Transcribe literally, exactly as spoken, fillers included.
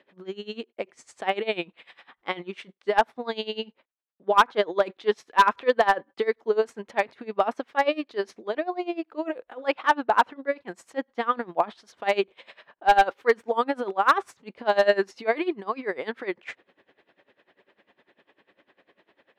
really exciting, and you should definitely watch it. Like, just after that Derrick Lewis and Tai Tuivasa fight, just literally go to, like, have a bathroom break and sit down and watch this fight uh, for as long as it lasts, because you already know you're in for a tr-